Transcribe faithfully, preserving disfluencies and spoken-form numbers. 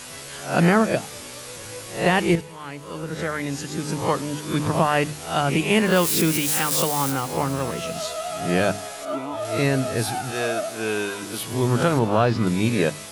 America. That is why the Libertarian Institute is important. We provide uh, the antidote to the Council on uh, Foreign Relations. Yeah. And as the, the as when we're talking about lies in the media,